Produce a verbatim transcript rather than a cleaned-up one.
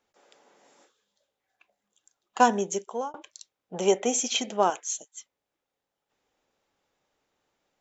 камеди клаб две тысячи двадцать